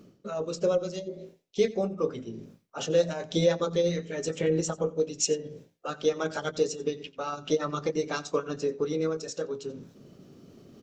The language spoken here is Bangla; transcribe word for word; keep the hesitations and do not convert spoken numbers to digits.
বুঝতে পারবো যে কে কোন প্রকৃতির। আসলে আহ, কে আমাকে যে ফ্রেন্ডলি সাপোর্ট করে দিচ্ছে, বা কে আমার খারাপ চাইছে, বে- বা কে আমাকে দিয়ে কাজ করানোর যে করিয়ে নেওয়ার চেষ্টা করছে।